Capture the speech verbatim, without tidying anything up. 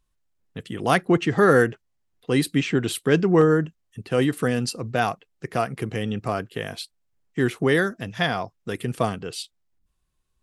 If you like what you heard, please be sure to spread the word and tell your friends about the Cotton Companion podcast. Here's where and how they can find us.